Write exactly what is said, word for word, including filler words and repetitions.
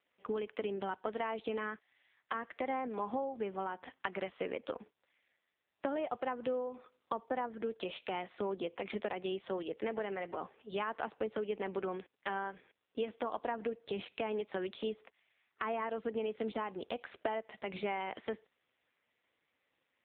kvůli kterým byla podrážděná a které mohou vyvolat agresivitu. Tohle je opravdu, opravdu těžké soudit, takže to raději soudit nebudeme, nebo já to aspoň soudit nebudu. Je to opravdu těžké něco vyčíst a já rozhodně nejsem žádný expert, takže se